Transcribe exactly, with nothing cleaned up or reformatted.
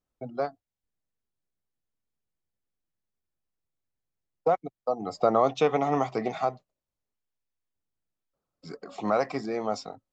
بسم الله. استنى استنى استنى، وانت شايف ان احنا محتاجين حد في مراكز ايه مثلا؟